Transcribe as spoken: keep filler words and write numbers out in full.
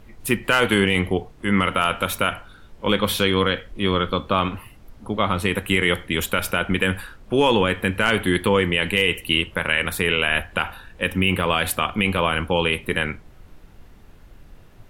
sitten täytyy niinku ymmärtää, että tästä, oliko se juuri, juuri tota, kukahan siitä kirjoitti just tästä, että miten puolueiden täytyy toimia gatekeepereina sille, että, että minkälaista, minkälainen poliittinen